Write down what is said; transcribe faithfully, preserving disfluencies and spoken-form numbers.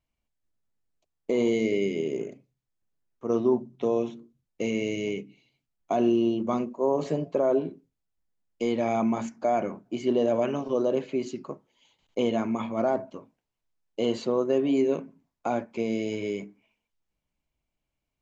eh, productos. eh, Al Banco Central era más caro y si le daban los dólares físicos era más barato. Eso debido a que